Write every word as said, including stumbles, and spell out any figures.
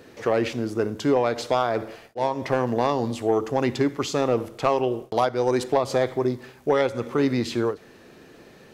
Is that in two oh X five, long-term loans were twenty-two percent of total liabilities plus equity, whereas in the previous year